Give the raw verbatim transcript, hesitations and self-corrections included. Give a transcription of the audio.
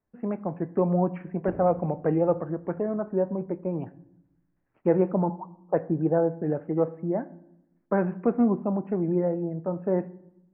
sí me conflictó mucho, siempre estaba como peleado porque pues era una ciudad muy pequeña y había como muchas actividades de las que yo hacía, pero después me gustó mucho vivir ahí, entonces